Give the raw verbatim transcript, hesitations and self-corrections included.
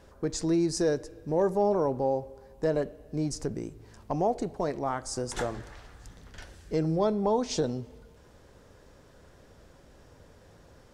which leaves it more vulnerable than it needs to be. A multi-point lock system, in one motion,